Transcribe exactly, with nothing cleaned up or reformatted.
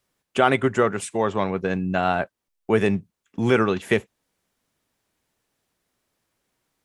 Johnny Gaudreau just scores one within uh, within literally fifty.